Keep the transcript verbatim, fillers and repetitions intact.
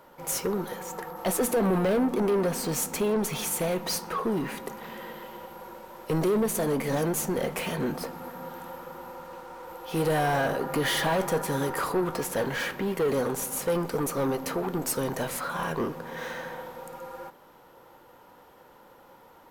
ist. Es ist der Moment, in dem das System sich selbst prüft, in dem es seine Grenzen erkennt. Jeder gescheiterte Rekrut ist ein Spiegel, der uns zwingt, unsere Methoden zu hinterfragen.